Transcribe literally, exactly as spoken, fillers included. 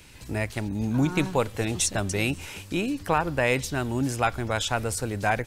né, que é muito ah, importante também. E, claro, da Edna Nunes lá com a Embaixada Solidária,